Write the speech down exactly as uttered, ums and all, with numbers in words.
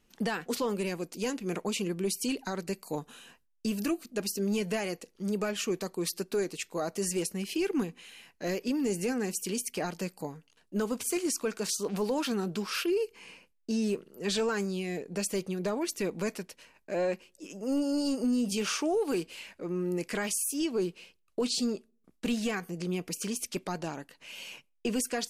Да, условно говоря, вот я, например, очень люблю стиль ар-деко. И вдруг, допустим, мне дарят небольшую такую статуэточку от известной фирмы, именно сделанная в стилистике ар-деко. Но вы представляете, сколько вложено души и желание доставить мне удовольствие в этот э, не, не дешевый, э, красивый, очень приятный для меня по стилистике подарок. И вы скажете,